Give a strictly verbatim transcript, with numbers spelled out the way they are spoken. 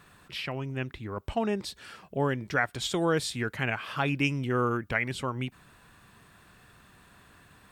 showing them to your opponents, or in Draftosaurus, you're kind of hiding your dinosaur meat